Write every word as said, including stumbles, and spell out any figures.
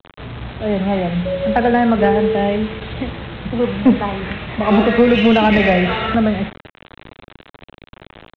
Ayan, ngayon. Ang tagal na maghahantay. Tulog na tayo. Baka matutulog muna kami, guys. Naman